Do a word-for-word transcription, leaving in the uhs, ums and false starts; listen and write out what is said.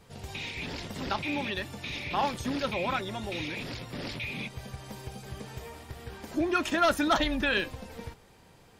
나쁜 놈이네. 나랑 지 혼자서 어랑 이만 먹었네. 공격해라 슬라임들.